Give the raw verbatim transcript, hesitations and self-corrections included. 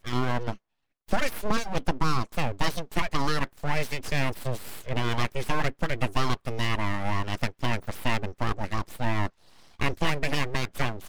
Um, Forrest smart with the ball, too. Doesn't take a lot of crazy chances. You know, like he's already pretty developed in that area, and I think playing for seven probably helps there. And playing behind Matt Jones